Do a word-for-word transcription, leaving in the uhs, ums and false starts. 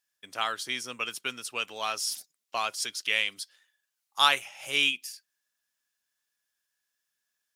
entire season, but it's been this way the last five, six games. I hate